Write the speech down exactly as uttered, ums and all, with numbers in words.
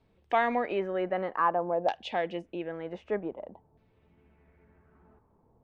far more easily than an atom where that charge is evenly distributed.